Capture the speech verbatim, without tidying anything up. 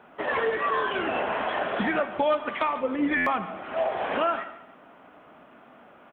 You just forced to can't believe it, man. Huh?